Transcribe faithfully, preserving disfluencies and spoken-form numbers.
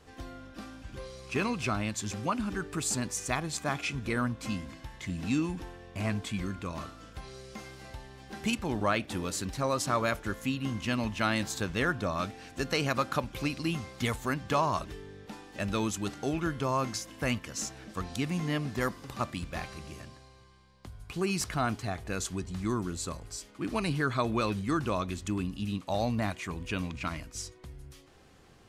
Gentle Giant's is one hundred percent satisfaction guaranteed to you and to your dog. People write to us and tell us how after feeding Gentle Giant's to their dog that they have a completely different dog. And those with older dogs thank us for giving them their puppy back again. Please contact us with your results. We want to hear how well your dog is doing eating all natural Gentle Giant's.